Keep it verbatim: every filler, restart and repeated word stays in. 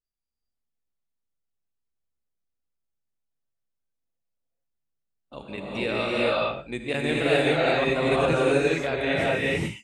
او نديها نديها نمرة نمرة واحنا بندرس ونرجع تاني.